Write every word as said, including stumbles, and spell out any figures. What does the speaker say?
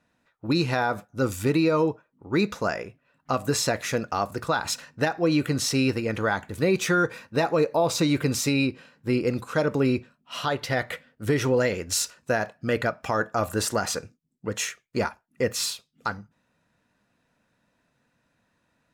we have the video replay of the section of the class. That way you can see the interactive nature. That way also you can see the incredibly high-tech visual aids that make up part of this lesson, which, yeah, it's, I'm